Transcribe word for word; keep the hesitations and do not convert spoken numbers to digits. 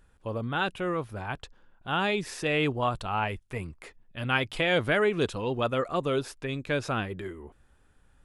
For the matter of that, I say what I think, and I care very little whether others think as I do.